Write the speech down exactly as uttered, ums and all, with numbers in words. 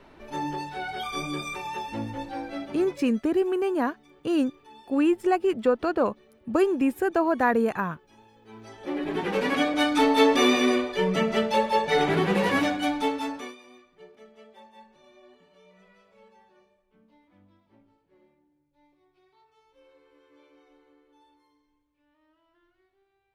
ᱤᱧ ᱪᱤᱱᱛᱟᱹ ᱨᱮ ᱢᱤᱱᱟᱹᱧᱟ ᱤᱧ ᱠᱩᱭᱤᱡᱽ ᱞᱟᱹᱜᱤᱫ ᱡᱚᱛᱚ ᱫᱚ ᱵᱟᱹᱧ ᱫᱤᱥᱟᱹ ᱫᱚᱦᱚ ᱫᱟᱲᱮᱭᱟᱜᱼᱟ ᱾